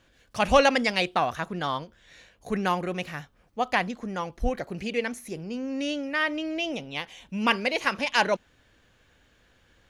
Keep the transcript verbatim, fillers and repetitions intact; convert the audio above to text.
ขอโทษแล้วมันยังไงต่อคะคุณน้องคุณน้องรู้ไหมคะว่าการที่คุณน้องพูดกับคุณพี่ด้วยน้ำเสียงนิ่งๆหน้านิ่งๆอย่างเงี้ยมันไม่ได้ทำให้อารมณ์